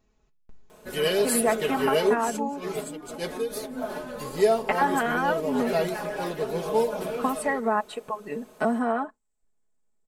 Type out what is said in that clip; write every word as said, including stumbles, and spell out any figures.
Ele já tinha passado. Aham. Conservar, tipo. Aham.